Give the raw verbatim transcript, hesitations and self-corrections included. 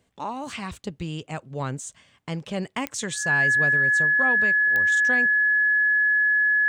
all have to be at once and can exercise, whether it's aerobic or strength